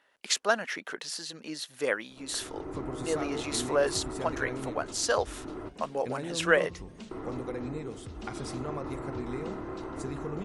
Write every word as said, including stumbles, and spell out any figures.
Explanatory criticism is very useful, nearly as useful as pondering for oneself on what one has read.